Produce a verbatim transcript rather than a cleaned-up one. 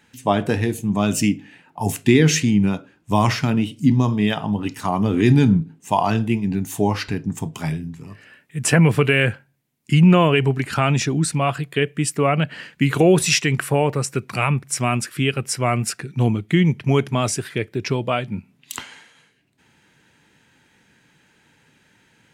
weiterhelfen, weil sie auf der Schiene wahrscheinlich immer mehr Amerikanerinnen, vor allen Dingen in den Vorstädten, verprellen wird. Jetzt haben wir von der innerrepublikanischen Ausmachung geredet bis dahin. Wie groß ist denn die Gefahr, dass der Trump zwanzig vierundzwanzig nochmal gewinnt, mutmaßlich gegen den Joe Biden?